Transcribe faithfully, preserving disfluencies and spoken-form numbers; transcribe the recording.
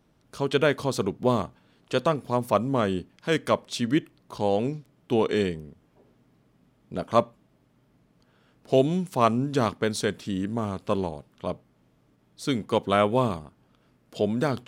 เขาจะได้ข้อสรุปว่าจะตั้งความฝันใหม่ให้กับชีวิตของตัวเองนะครับผมฝันอยากเป็นเศรษฐีมาตลอดครับซึ่งก็แปลว่าผมยาก